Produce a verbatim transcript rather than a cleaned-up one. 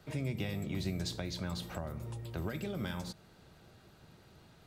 Thing again using the Space Mouse Pro. The regular mouse